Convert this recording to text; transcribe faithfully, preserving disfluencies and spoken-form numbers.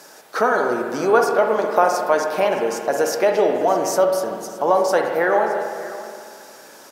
Currently, the U S government classifies cannabis as a Schedule one substance alongside heroin,